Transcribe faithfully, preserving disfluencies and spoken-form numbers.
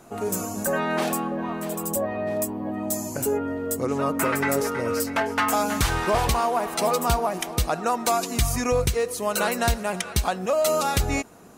Call my call last last. I call my wife, call my wife. Her number is zero eight one nine nine nine. I know I did.